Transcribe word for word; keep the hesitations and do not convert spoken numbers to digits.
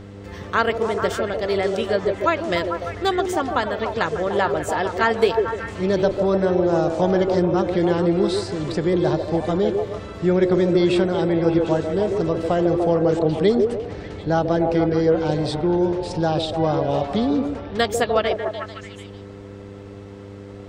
Ang rekomendasyon ng kanilang legal department na magsampa ng reklamo laban sa alkalde. Inadapt po ng uh, Comelec and Bank, unanimous, ibig sabihin lahat po kami, yung recommendation ng aming law department na mag-file ng formal complaint laban kay Mayor Alice Go slash Guawaping. Nagsagawa na